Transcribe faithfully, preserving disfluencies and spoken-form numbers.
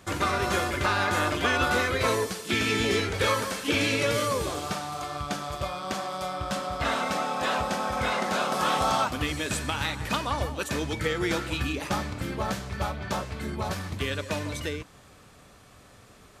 Let's go karaoke. Get up on the stage.